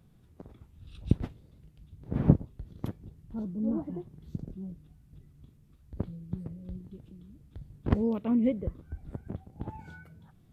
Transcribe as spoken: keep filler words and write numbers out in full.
واحدة اوه عطاني هدة